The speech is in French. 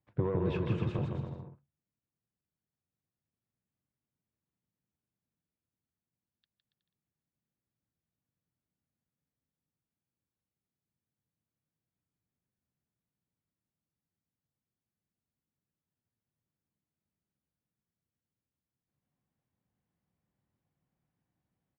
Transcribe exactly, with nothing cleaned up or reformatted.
Mais voilà, on est surtout sur ça.